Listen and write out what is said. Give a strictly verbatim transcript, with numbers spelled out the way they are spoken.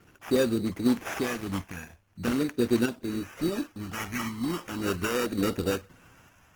Chers auditrices, chers auditeurs, dans notre précédente émission, nous avons mis en exergue notre